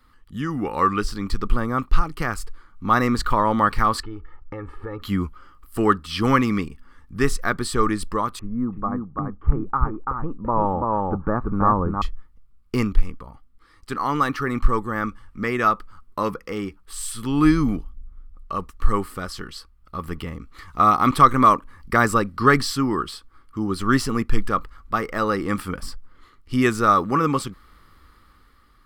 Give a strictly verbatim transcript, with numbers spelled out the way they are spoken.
You are listening to the Playing On Podcast. My name is Carl Markowski, and thank you for joining me. This episode is brought to you by, by K I Paintball, the best the knowledge best in paintball. It's an online training program made up of a slew of professors of the game. Uh, I'm talking about guys like Greg Sewers, who was recently picked up by L A Infamous. He is uh, one of the most